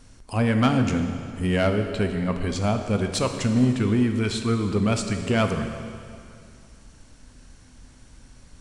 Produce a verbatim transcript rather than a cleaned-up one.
I imagine," he added, taking up his hat, "that it's up to me to leave this little domestic gathering."